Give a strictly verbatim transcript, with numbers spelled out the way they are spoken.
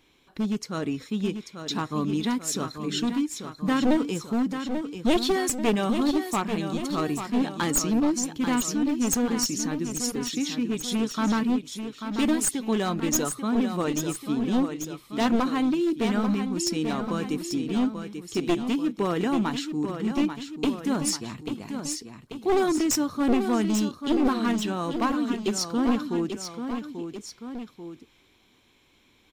تاریخی چغامیرک ساخته شده. در نوع خود یکی از بناهای فرهنگی تاریخی عظیم است که در سال هزار و سیصد و بیست و شش هجری قمری به دست غلامرضاخان والی فیلین در محله‌ای به نام حسین آباد فیلین که به ده بالا مشهور بوده احداث گردیده است. غلامرضاخان والی این محل را برای اسکان خود